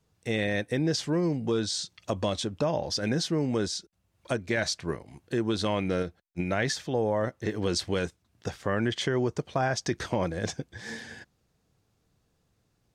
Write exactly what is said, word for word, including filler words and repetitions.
And in this room was a bunch of dolls. And this room was a guest room. It was on the nice floor. It was with the furniture with the plastic on it.